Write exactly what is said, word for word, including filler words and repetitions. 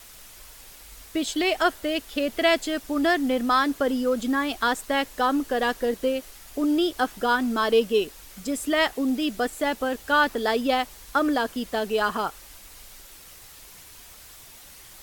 पिछले हफ्ते, खेतरै च पुनर्निर्माण परियोजनाएं आस्तै कम्म करा करदे उन्नी अफगान मारे गे जिसलै उं'दी बस्सै पर घात लाइयै हमला कीता गेआ हा।